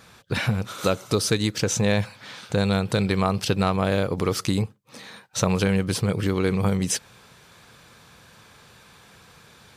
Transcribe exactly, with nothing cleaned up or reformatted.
tak to sedí přesně, ten, ten demand před náma je obrovský. Samozřejmě bychom uživili mnohem víc